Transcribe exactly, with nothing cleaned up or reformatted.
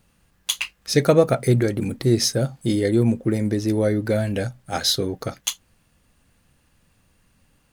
Ssekabaka Edward Muteesa ye yali omukulembeze wa Uganda asooka.